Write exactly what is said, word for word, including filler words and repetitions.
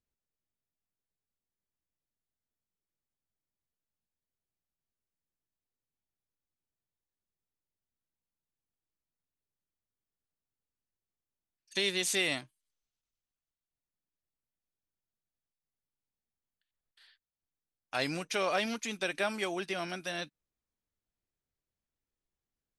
Sí, sí, sí. Hay mucho, hay mucho intercambio últimamente en